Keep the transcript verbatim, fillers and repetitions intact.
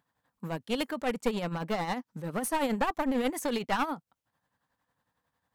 வக்கீலுக்கு படிச்ச என் மக விவசாயம் தான் பண்ணுவேன்னு சொல்லிட்டான்.